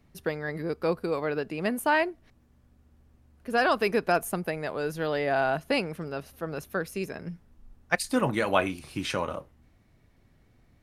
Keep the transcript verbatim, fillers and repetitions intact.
bring Rengoku over to the demon side. Because I don't think that that's something that was really a thing from the from this first season. I still don't get why he, he showed up.